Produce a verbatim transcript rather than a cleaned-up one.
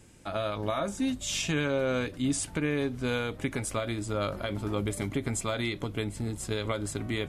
Lazić ispred pri kancelariji za, ajmo sad da objasnimo, pri kancelariji podpredsjednice Vlade Srbije